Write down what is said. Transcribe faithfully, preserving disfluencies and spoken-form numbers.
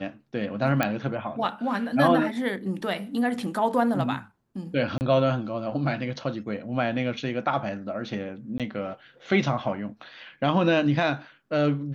对，我当时买了个特别好的。哇哇，那那那还是嗯对，应该是挺高端的了吧？嗯，对，很高端很高端，我买那个超级贵，我买那个是一个大牌子的，而且那个非常好用。然后呢，你看，呃，